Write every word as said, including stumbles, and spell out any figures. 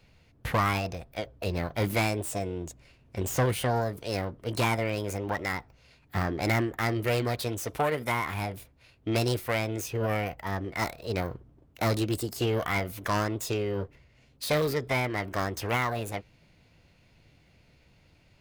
pride, uh, you know, events and and social, you know, gatherings and whatnot. Um, and I'm I'm very much in support of that. I have many friends who are, um, uh, you know, L G B T Q. I've gone to shows with them. I've gone to rallies. I've